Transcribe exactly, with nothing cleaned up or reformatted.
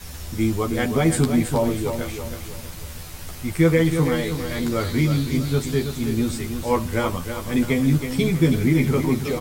the what advice would be follow your passion. If you're ready for my and you are really interested in music or drama, and you can you think you can really do a good job.